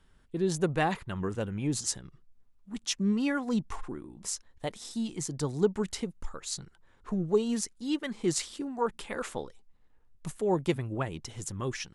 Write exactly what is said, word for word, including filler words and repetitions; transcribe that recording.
It is the back number that amuses him, which merely proves that he is a deliberative person who weighs even his humor carefully before giving way to his emotions.